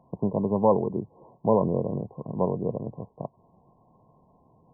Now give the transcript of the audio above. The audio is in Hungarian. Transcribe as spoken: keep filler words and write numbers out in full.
Hát inkább ez a valódi, valami örömét, valódi örömét hozta.